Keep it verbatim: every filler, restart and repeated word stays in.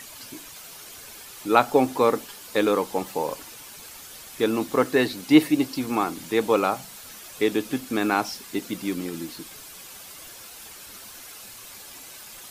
la Concorde et l'Euroconfort. Qu'elle nous protège définitivement d'Ebola et de toute menace épidémiologique.